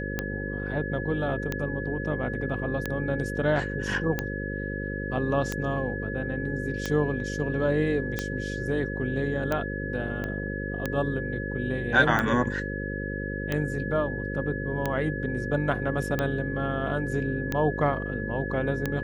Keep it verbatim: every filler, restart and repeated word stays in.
حياتنا كلها هتفضل مضغوطة. بعد كده خلصنا قلنا نستريح في الشغل، خلصنا وبدأنا ننزل شغل. الشغل بقى ايه، مش مش زي الكلية، لا ده أضل من الكلية. طبعا انزل اه انزل بقى، ومرتبط بمواعيد. بالنسبة لنا احنا مثلا لما انزل موقع، الموقع لازم